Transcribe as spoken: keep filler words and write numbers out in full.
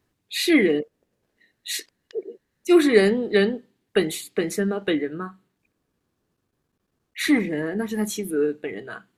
是人，是就是人人本本身吗？本人吗？是人，那是他妻子本人呐、